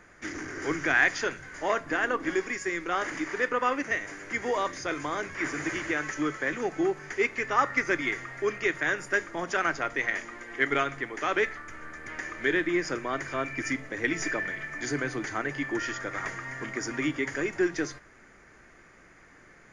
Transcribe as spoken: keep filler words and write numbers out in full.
उनका एक्शन और dialogue delivery से इमरान इतने प्रभावित हैं कि वो अब सलमान की जिंदगी के अनछुए पहलुओं को एक किताब के जरिए उनके फैंस तक पहुंचाना चाहते हैं। इमरान के मुताबिक, मेरे लिए सलमान खान किसी पहेली से कम नहीं जिसे मैं सुलझाने की कोशिश कर रहा हूं। उनकी जिंदगी के कई दिलचस्प